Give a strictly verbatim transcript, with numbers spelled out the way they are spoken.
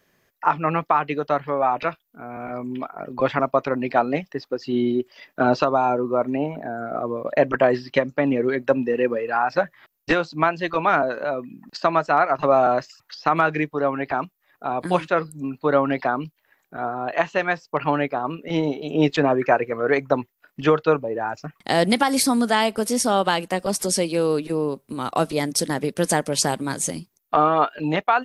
आफ्नो आफ्नो पार्टीको तर्फबाट घोषणा पत्र निकाल्ने, त्यसपछि सभाहरू गर्ने, अब एडभर्टाइज क्याम्पेनहरू एकदम धेरै भइरहेछ। जो मान्छेकोमा समाचार अथवा सामग्री पुर्याउने काम, पोस्टर पुर्याउने काम, एसएमएस पठाउने काम, यी चुनावी कार्यक्रमहरू एकदम जोडतोड भइरहेछ। नेपाली समुदायको चाहिँ सहभागिता कस्तो छ यो यो अभियान चुनावी प्रचार प्रसारमा चाहिँ? नेपाली